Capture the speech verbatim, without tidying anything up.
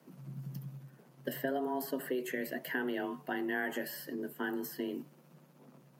The film also features a cameo by Nargis in the final scene.